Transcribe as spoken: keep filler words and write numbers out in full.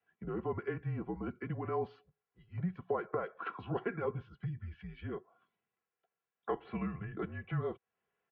You know, if I'm Eddie, if I'm anyone else, you need to fight back, because right now this is P B C's year. Absolutely, and you do have